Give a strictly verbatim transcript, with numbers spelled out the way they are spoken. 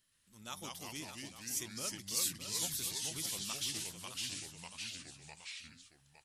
On a retrouvé ces meubles qui subitement se sont trouvés sur le marché.